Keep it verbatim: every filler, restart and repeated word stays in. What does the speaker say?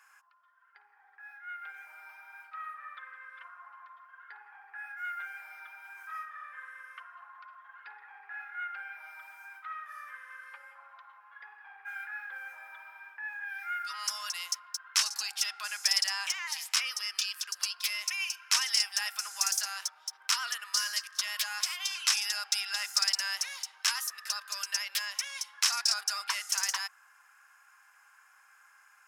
Trip on the radar, yeah. She stay with me for the weekend. Me. I live life on the water, all in the mind like a Jedi. Hey. Beat up, beat like fight night. Pass in the cup, go night night. Talk up, don't get tied up.